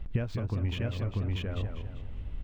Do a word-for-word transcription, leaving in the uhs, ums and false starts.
Yes, Uncle Michel. Yes, Uncle Michel.